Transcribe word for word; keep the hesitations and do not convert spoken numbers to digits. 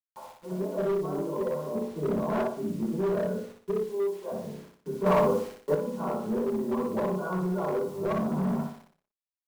To sell it, every customer will be worth one thousand dollars.